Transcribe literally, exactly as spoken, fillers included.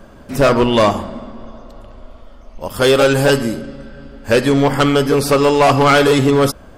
كتاب الله، وخير الهدي هدي محمد صلى الله عليه وسلم،